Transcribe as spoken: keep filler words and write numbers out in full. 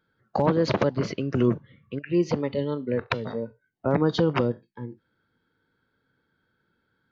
Causes for this include increase in maternal blood pressure, premature birth, and